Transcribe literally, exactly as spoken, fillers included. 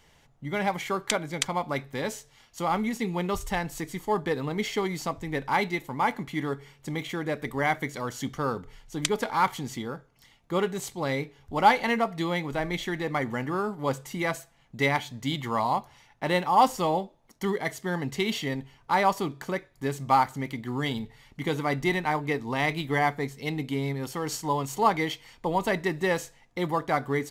you're going to have a shortcut. It's going to come up like this. So I'm using Windows ten sixty-four bit, and let me show you something that I did for my computer to make sure that the graphics are superb. So if you go to options here, go to display, what I ended up doing was I made sure that my renderer was T S D draw, and then also through experimentation, I also clicked this box to make it green, because if I didn't, I would get laggy graphics in the game. It was sort of slow and sluggish, but once I did this, it worked out great.